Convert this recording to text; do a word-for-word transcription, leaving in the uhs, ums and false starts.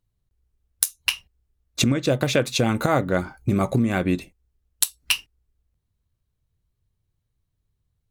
Kimwe kya kashatu kya nkaaga ni makumi abiri.